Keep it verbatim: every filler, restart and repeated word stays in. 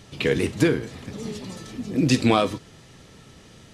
Que les deux. Dites-moi, vous...